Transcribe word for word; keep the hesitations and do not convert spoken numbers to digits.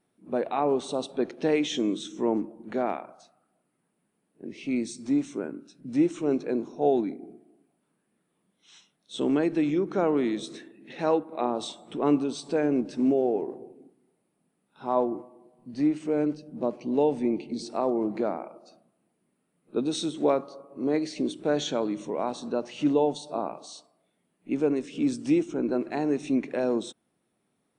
by our suspectations from God. And He is different, different and holy. So may the Eucharist help us to understand more how different but loving is our God. That this is what makes Him specially for us, that He loves us, even if He is different than anything else